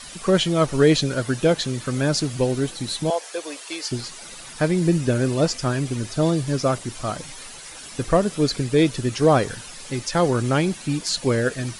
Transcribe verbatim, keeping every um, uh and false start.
The crushing operation of reduction from massive boulders to small pibbly pieces having been done in less time than the telling has occupied. The product was conveyed to the dryer, a tower nine feet square and